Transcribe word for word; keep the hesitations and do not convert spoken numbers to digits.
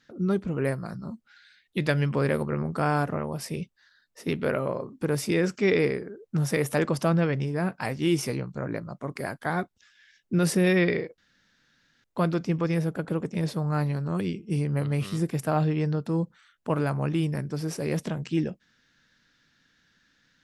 no hay problema, ¿no? Yo también podría comprarme un carro o algo así. Sí, pero, pero si es que, no sé, está al costado de una avenida, allí sí hay un problema, porque acá, no sé cuánto tiempo tienes acá, creo que tienes un año, ¿no? Y, y me, me Ujú. dijiste que estabas viviendo tú por La Molina, entonces allá es tranquilo.